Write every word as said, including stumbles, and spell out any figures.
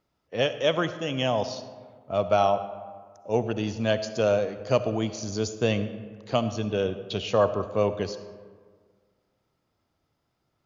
Everything else about over these next uh, couple weeks as this thing comes into to sharper focus.